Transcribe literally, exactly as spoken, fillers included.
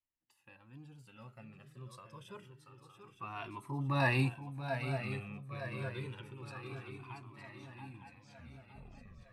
في افنجرز اللي هو كان من ألفين وتسعتاشر. فالمفروض بقى ايه بقى ايه من ألفين وتسعتاشر لحد